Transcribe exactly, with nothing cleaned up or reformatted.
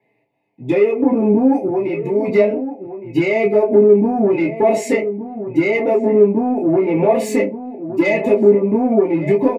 joyo ɓuru ndu woni duujal, jeego ɓuru ndu woni korse, jeeɗo ɓuru ndu woni morse, jeeto ɓuru ndu woni juko,